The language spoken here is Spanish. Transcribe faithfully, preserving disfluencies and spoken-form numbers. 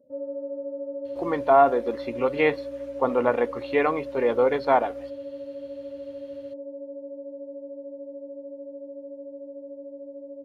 Comentada desde el siglo diez, cuando la recogieron historiadores árabes.